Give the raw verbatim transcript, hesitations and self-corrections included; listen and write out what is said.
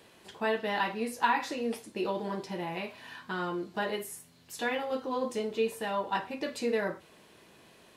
quite a bit. I've used, I actually used the old one today, um, but it's starting to look a little dingy, so I picked up two. They were